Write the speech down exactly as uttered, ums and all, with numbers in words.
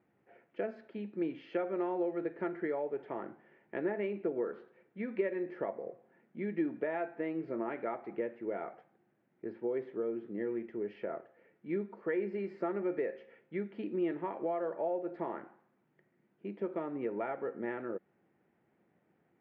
Just keep me shoving all over the country all the time. And that ain't the worst. You get in trouble. You do bad things and I got to get you out." His voice rose nearly to a shout. "You crazy son of a bitch. You keep me in hot water all the time." He took on the elaborate manner